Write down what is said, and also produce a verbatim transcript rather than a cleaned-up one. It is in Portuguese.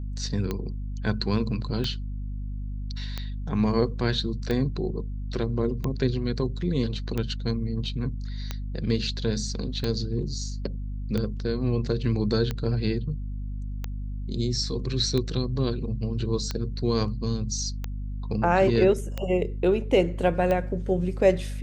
sendo atuando como caixa, a maior parte do tempo eu trabalho com atendimento ao cliente, praticamente, né? É meio estressante às vezes, dá até vontade de mudar de carreira. E sobre o seu trabalho, onde você atuava antes, como Ai, que é? eu, é, eu entendo, trabalhar com o público é difícil.